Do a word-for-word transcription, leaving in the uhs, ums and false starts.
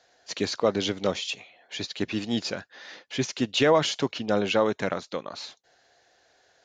Wszystkie składy żywności, wszystkie piwnice, wszystkie dzieła sztuki należały teraz do nas.